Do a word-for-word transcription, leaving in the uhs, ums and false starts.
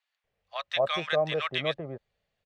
ଅତି କମରେ ତିନୋଟି